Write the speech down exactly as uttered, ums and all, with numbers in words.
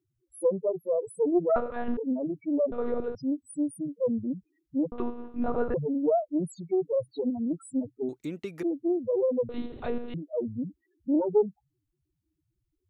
Center for Cellular and Molecular Biology C C M B ಮತ್ತು ನವದೆಹಲಿಯ institute of ಜೆನಾಮಿಕ್ಸ್ ಮತ್ತು integrative biology I T I B